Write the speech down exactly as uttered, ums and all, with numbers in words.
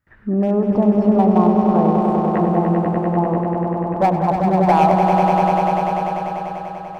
Moved into my mom's place, and then, you know, what happened about